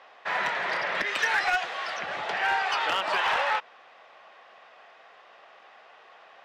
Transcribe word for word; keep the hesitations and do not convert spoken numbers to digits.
Johnson.